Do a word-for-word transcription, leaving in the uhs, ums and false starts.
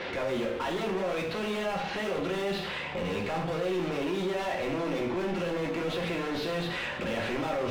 Cabello. Ayer nueva victoria cero tres en el campo del Melilla en un encuentro en el que los ejidenses reafirmaron